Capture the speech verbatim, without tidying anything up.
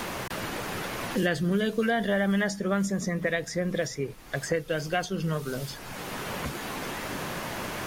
Les molècules rarament es troben sense interacció entre si, excepte els gasos nobles.